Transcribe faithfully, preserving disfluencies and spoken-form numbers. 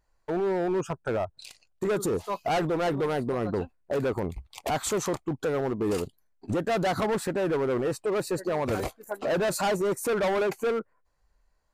উনষাট টাকা, ঠিক আছে, একদম একদম একদম একদম। এই দেখুন একশো সত্তর টাকার মধ্যে পেয়ে যাবেন, যেটা দেখাবো সেটাই দেবো। দেখুন স্টকের শেষ নেই আমাদের, এটা সাইজ এক্সেল, ডবল এক্সেল,